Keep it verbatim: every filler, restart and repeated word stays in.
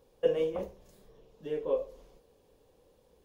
नहीं है। देखो